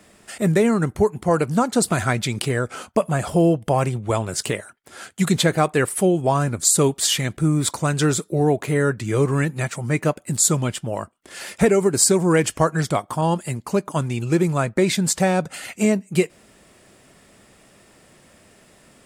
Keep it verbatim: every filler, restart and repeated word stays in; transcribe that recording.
And they are an important part of not just my hygiene care, but my whole body wellness care. You can check out their full line of soaps, shampoos, cleansers, oral care, deodorant, natural makeup, and so much more. Head over to silver edge partners dot com and click on the Living Libations tab and get